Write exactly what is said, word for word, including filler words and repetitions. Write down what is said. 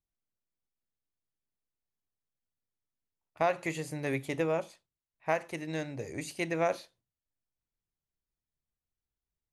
Her köşesinde bir kedi var. Her kedinin önünde üç kedi var.